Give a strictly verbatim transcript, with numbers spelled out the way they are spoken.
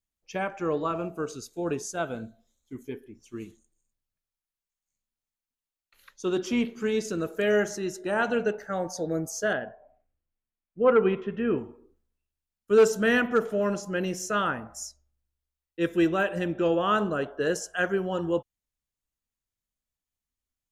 chapter eleven, verses forty-seven through fifty-three. So the chief priests and the Pharisees gathered the council and said, "What are we to do? For this man performs many signs. If we let him go on like this, everyone will